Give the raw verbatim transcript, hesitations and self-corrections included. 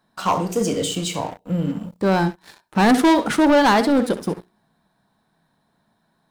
考虑自己的需求。嗯，对，反正说说回来就是总总